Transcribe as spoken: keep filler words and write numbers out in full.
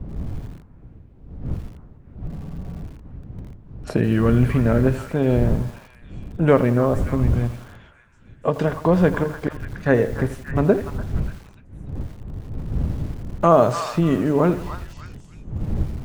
Sí, igual el final este lo arruinó bastante. Otra cosa creo que... que, hay- que ¿Mande? Ah, sí, igual.